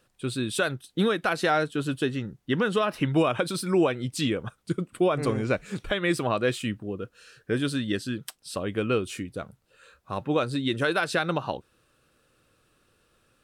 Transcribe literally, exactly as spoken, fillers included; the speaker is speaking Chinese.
就是虽然因为大虾就是最近也不能说他停播啊，他就是录完一季了嘛，就播完总决赛，嗯、他也没什么好再续播的，可是就是也是少一个乐趣这样。好，不管是眼球还是大虾那么好。